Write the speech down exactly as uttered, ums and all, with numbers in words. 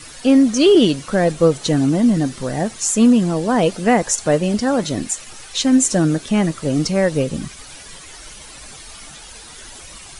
"Indeed!" cried both gentlemen in a breath, seeming alike vexed by the intelligence, Shenstone mechanically interrogating.